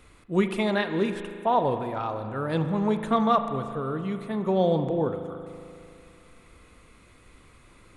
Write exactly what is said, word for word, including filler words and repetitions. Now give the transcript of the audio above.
We can at least follow the islander, and when we come up with her, you can go on board of her.